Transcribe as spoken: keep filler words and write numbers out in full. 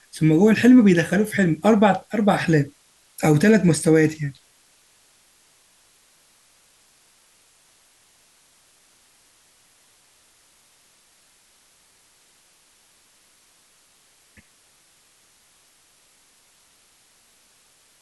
ثم جوه الحلم بيدخلوه في حلم اربع اربع احلام او ثلاث مستويات يعني.